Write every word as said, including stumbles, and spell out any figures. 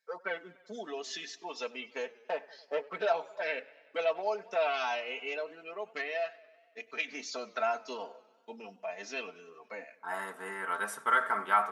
Ok, il culo, sì, scusami, che eh, eh, quella, eh, quella volta e- era Unione Europea e quindi sono entrato come un paese dell'Unione Europea. Eh, è vero, adesso però è cambiato.